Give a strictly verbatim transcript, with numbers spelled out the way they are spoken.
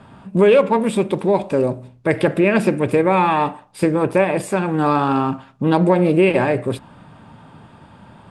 Volevo proprio sottoportelo per capire se poteva, secondo te, essere una, una buona idea, ecco.